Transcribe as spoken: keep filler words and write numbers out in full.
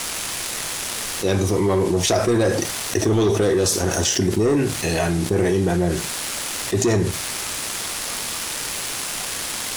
يعني ما فيش عارفين لا الاثنين برضه رايق اصلا. انا اشوف الاثنين يعني الاثنين رايقين بامانه. ايه تاني؟